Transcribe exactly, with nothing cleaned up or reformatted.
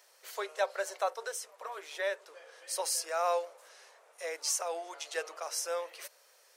foi ter apresentado todo esse projeto social, é, de saúde, de educação, que